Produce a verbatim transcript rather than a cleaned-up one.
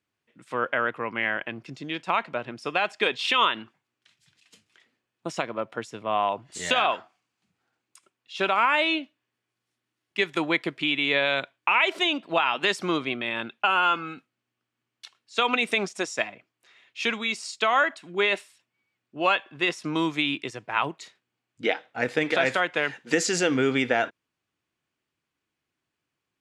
for Eric Romer and continue to talk about him. So that's good. Sean, let's talk about Percival. Yeah. So, should I give the Wikipedia? I think, wow, this movie, man. Um, so many things to say. Should we start with what this movie is about? Yeah, I think I start there. This is a movie that